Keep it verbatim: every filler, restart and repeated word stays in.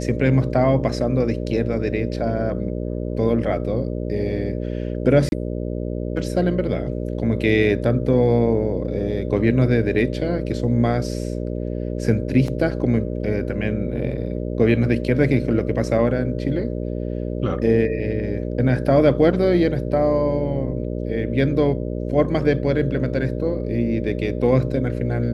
siempre hemos estado pasando de izquierda a derecha todo el rato, eh, pero así universal en verdad, como que tanto eh, gobiernos de derecha que son más centristas como eh, también eh, gobiernos de izquierda, que es lo que pasa ahora en Chile, Claro. eh, han estado de acuerdo y han estado eh, viendo formas de poder implementar esto y de que todos estén al final